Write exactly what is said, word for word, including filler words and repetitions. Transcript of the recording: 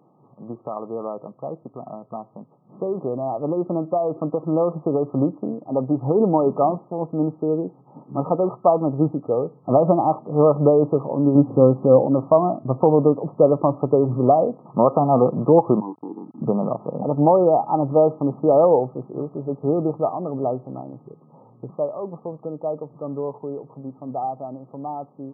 digitale wereldwijd aan prijs die pla- plaatsvindt. Zeker. Nou ja, we leven in een tijd van technologische revolutie. En dat biedt hele mooie kansen voor onze ministeries. Maar het gaat ook gepaard met risico's. En wij zijn eigenlijk heel erg bezig om die risico's te uh, ondervangen. Bijvoorbeeld door het opstellen van strategisch beleid. Maar wat zijn nou de doorgroeimogelijkheden binnen de afdeling? En het mooie aan het werk van de C I O-office is, is dat je heel dicht bij andere beleidstermijnen zit. Dus zou je ook bijvoorbeeld kunnen kijken of je kan doorgroeien op het gebied van data en informatie.